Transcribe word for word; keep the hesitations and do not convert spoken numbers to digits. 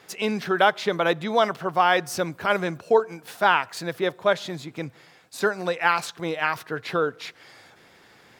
introduction, but I do want to provide some kind of important facts. And if you have questions, you can certainly ask me after church.